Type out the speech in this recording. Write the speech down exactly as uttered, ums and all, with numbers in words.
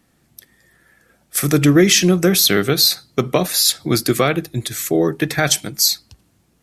For the duration of their service, the Buffs was divided into four detachments.